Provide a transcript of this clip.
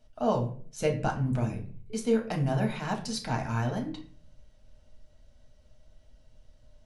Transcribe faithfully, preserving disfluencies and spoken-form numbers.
"Oh," said Button-Bright, "is there another half to Sky Island?"